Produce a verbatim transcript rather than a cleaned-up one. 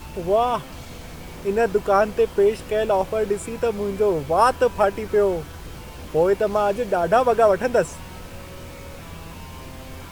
वाह, इन दुकान ते पेश कयल ऑफर ॾिसी त मुंहिंजो वात फाटी पियो। पोइ त मां अॼु ॾाढा वॻा वठंदसि।